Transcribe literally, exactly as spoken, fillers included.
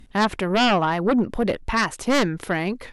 After all, I wouldn't put it past him, Frank.